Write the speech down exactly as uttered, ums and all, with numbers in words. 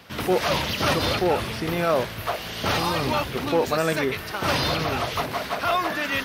Tepuk, tepuk sini kau. Hmm, tepuk mana lagi? Hmm.